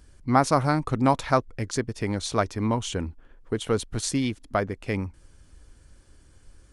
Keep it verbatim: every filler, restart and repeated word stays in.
Mazarin could not help exhibiting a slight emotion, which was perceived by the king.